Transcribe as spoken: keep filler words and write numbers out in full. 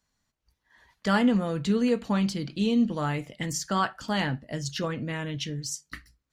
Dynamo duly appointed Ian Blythe and Scott Clamp as joint managers.